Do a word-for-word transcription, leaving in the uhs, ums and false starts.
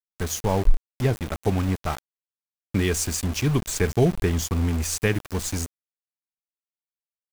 pessoal e a vida comunitária. Nesse sentido, observou, penso no ministério que vocês